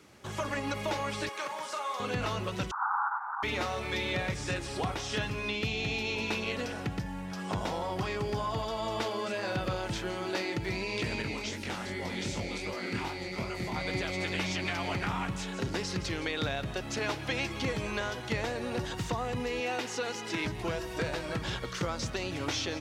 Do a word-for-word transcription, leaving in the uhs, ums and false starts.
For in the forest it goes on and on, but the beyond the exit's what you need. All we won't ever truly be. Give me what you got while your soul is burning hot. You're gonna find the destination now or not. Listen to me, let the tale begin again. Find the answers deep within. Across the ocean